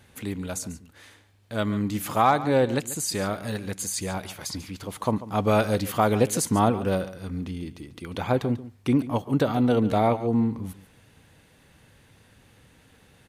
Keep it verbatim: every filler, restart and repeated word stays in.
leben lassen. Ähm, die Frage letztes Jahr, äh, letztes Jahr, ich weiß nicht, wie ich drauf komme, aber äh, die Frage letztes Mal oder ähm, die, die, die Unterhaltung ging auch unter anderem darum,